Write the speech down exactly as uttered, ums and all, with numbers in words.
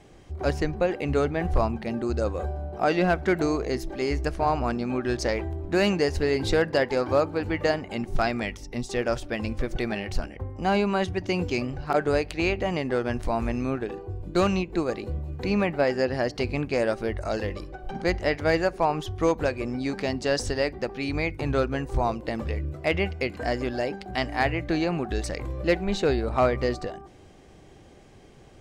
A simple enrollment form can do the work. All you have to do is place the form on your Moodle site. Doing this will ensure that your work will be done in five minutes instead of spending fifty minutes on it. Now you must be thinking, how do I create an enrollment form in Moodle? Don't need to worry. Team Advisor has taken care of it already. With Advisor Forms Pro plugin, you can just select the pre-made enrollment form template, edit it as you like and add it to your Moodle site. Let me show you how it is done.